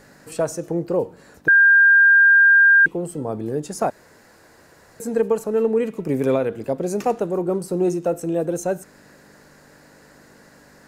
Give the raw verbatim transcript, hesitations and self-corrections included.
șase punct ro. Consumabile necesare. Întrebări sau nelămuriri cu privire la replica prezentată, vă rugăm să nu ezitați să ne le adresați.